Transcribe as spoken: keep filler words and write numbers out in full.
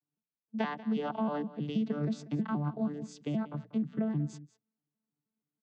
that we are all leaders in our own sphere of influence.